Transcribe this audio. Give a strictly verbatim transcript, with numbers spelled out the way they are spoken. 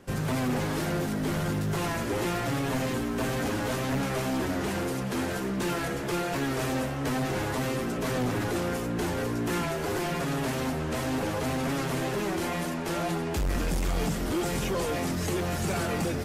Lose control, slip inside and let